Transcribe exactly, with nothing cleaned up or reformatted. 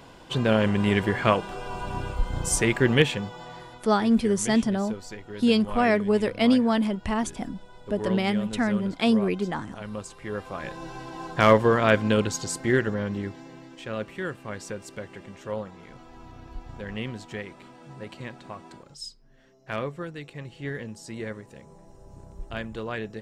that I am in need of your help. Sacred mission. Flying to the sentinel, he inquired whether anyone had passed him, but the man returned in angry denial. I must purify it. However, I have noticed a spirit around you. Shall I purify said specter controlling you? Their name is Jake. They can't talk to us. However, they can hear and see everything. I am delighted to